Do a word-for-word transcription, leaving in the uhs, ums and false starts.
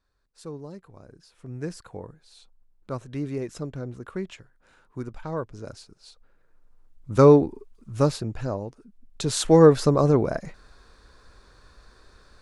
So likewise, from this course doth deviate sometimes the creature, who the power possesses, though thus impelled, to swerve some other way.